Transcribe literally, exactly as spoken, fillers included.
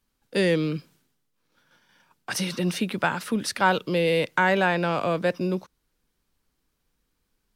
Øhm, og det, den fik jo bare fuld skrald med eyeliner og hvad den nu